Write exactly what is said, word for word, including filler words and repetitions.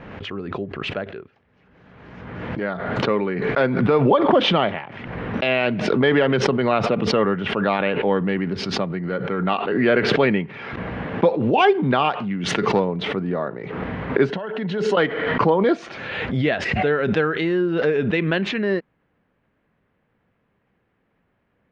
It's a really cool perspective. Yeah, totally. And the one question I have, and maybe I missed something last episode or just forgot it, or maybe this is something that they're not yet explaining, but why not use the clones for the army? Is Tarkin just like clonist? Yes, there there is. Uh, they mention it